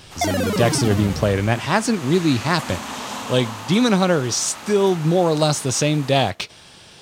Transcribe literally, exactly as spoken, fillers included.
and the decks that are being played, and that hasn't really happened. Like, Demon Hunter is still more or less the same deck